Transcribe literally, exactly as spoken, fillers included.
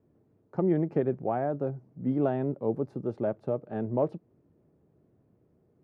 communicated via the V LAN over to this laptop and multiple